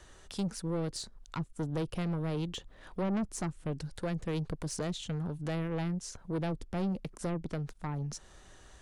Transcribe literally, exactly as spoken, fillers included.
King's words, after they came of age, were not suffered to enter into possession of their lands without paying exorbitant fines.